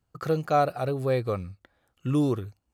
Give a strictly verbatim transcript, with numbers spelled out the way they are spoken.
गोख्रोंकार आरो वैगन, लुर